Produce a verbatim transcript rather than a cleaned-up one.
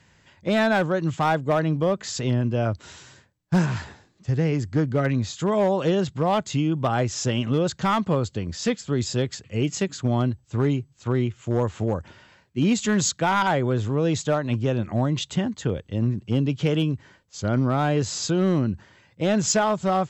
And I've written five gardening books, and uh, today's Good Gardening Stroll is brought to you by Saint Louis Composting, six three six, eight six one, three three four four. The eastern sky was really starting to get an orange tint to it, in, indicating sunrise soon. And south of